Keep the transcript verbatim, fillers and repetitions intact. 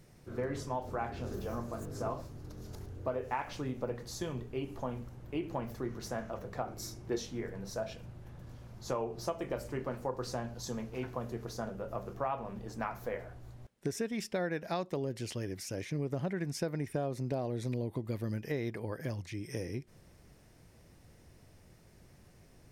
a very small fraction of the general fund itself, but it actually, but it consumed eight point three percent of the cuts this year in the session. So something that's three point four percent, assuming eight point three percent of the, of the problem, is not fair. The city started out the legislative session with one hundred seventy thousand dollars in local government aid, or L G A.